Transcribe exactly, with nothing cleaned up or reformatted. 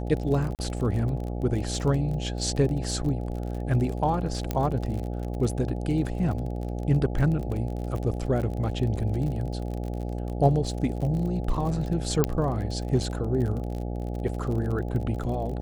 It lapsed for him with a strange, steady sweep, and the oddest oddity was that it gave him, independently of the threat of much inconvenience, almost the only positive surprise his career, if career it could be called,